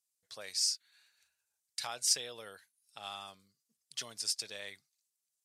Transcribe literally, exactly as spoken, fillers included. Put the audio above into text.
place. Todd Saylor um, joins us today.